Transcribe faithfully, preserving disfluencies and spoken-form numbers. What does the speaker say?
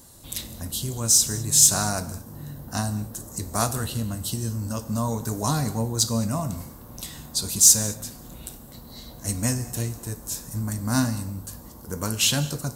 And he was really sad, and it bothered him, and he did not know the why, what was going on. So he said, I meditated in my mind. The Baal Shem Tov had